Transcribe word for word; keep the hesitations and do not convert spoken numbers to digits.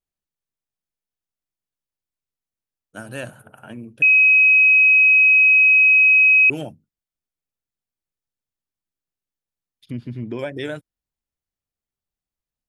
À thế à, anh thích, đúng không? Đối với anh đấy vẫn